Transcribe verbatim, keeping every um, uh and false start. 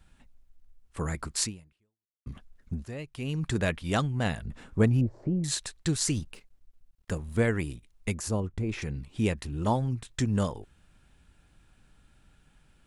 For I could see and hear there came to that young man when he ceased to seek the very exaltation he had longed to know.